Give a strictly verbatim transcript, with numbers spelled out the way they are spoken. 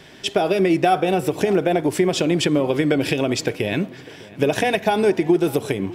יש פערי מידע בין הזוכים לבין הגופים השונים שמעורבים במחיר למשתכן, ולכן הקמנו את איגוד הזוכים.